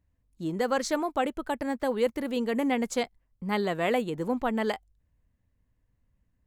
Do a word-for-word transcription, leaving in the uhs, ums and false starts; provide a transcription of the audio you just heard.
இந்த வருஷமும் படிப்பு கட்டணத்த உயர்த்திருவீங்கன்னு நெனச்சேன், நல்ல வேள எதுவும் பண்ணல.